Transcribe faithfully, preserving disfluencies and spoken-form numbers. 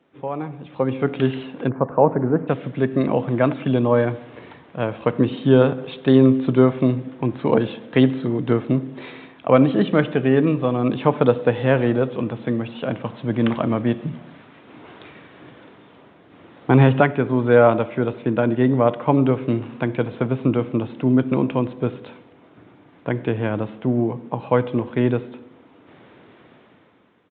Vorne. Ich freue mich wirklich, in vertraute Gesichter zu blicken, auch in ganz viele neue. Äh, freut mich, hier stehen zu dürfen und zu euch reden zu dürfen. Aber nicht ich möchte reden, sondern ich hoffe, dass der Herr redet, und deswegen möchte ich einfach zu Beginn noch einmal beten. Mein Herr, ich danke dir so sehr dafür, dass wir in deine Gegenwart kommen dürfen. Ich danke dir, dass wir wissen dürfen, dass du mitten unter uns bist. Ich danke dir, Herr, dass du auch heute noch redest.